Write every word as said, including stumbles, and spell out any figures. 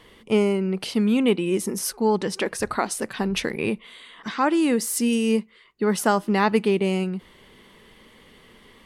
in communities and school districts across the country. How do you see yourself navigating